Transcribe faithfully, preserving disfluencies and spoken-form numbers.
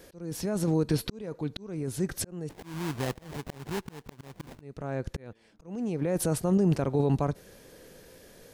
которые связывают история, культура, язык, ценности и люди, а также конкретные крупные проекты. Румыния является основным торговым партнером